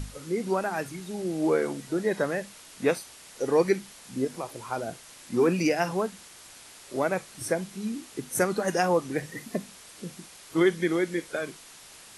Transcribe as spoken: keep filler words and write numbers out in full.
ميد وانا عزيزو والدنيا تمام. يس الراجل بيطلع في الحلقه يقول لي يا اهوج، وانا ابتسامتي ابتسامه واحد اهوج بجد ودني الودن الثاني.